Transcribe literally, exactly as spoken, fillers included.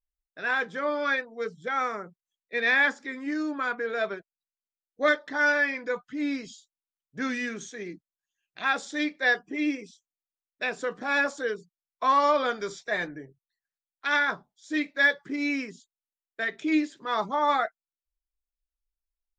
And I join with John in asking you, my beloved, what kind of peace do you seek? I seek that peace that surpasses all understanding. I seek that peace that keeps my heart